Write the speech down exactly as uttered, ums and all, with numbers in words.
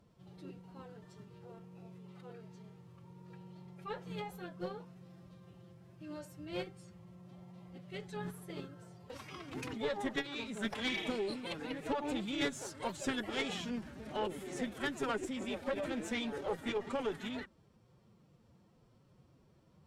to ecology or of ecology. Forty years ago, he was made the patron saint. Yeah, today is a great day, forty years of celebration of Saint Francis of Assisi, patron saint of the ecology.